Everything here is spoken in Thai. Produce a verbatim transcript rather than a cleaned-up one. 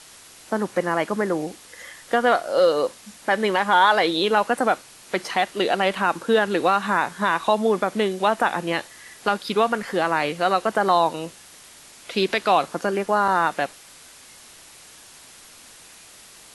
สรุปเป็นอะไรก็ไม่รู้ก็จะแบบเออแป๊บหนึ่งนะคะอะไรอย่างนี้เราก็จะแบบไปแชทหรืออะไรถามเพื่อนหรือว่าหาหาข้อมูลแป๊บหนึ่งว่าจากอันเนี้ยเราคิดว่ามันคืออะไรแล้วเราก็จะลองทรีไปก่อนเขาจะเรียกว่าแบบ